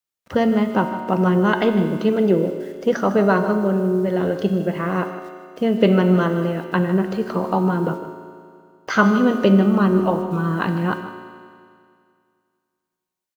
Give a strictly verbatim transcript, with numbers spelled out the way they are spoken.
เพื่อนแมทแบบประมาณว่าไอ้หมูที่มันอยู่ที่เขาไปวางข้างบนเวลาเรากินหมูกระทะที่มันเป็นมันๆเลยอันนั้นนะที่เขาเอามาแบบทำให้มันเป็นน้ำมันออกมาอันเนี้ย